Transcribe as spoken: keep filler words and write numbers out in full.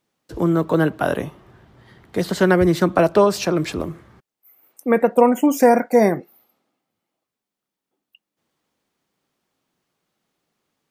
uno con el Padre. Que esto sea una bendición para todos. Shalom, shalom. Metatron es un ser que